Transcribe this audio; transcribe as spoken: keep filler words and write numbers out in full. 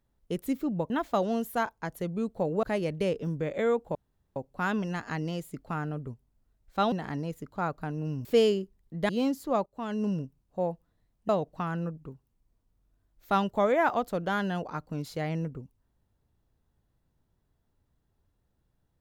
etifi bɔ na fa wo nsa atabiri kɔ wo ka yɛ dɛ mbrɛ ɛrekɔ Kwame na Anesi kwan no do. Fa wo na Anesi kɔ akwan no mu. Fei, da yensu akwan no mu hɔ da kwan no do. Fa nkɔre a ɔtɔ dan na akwanhyia no do.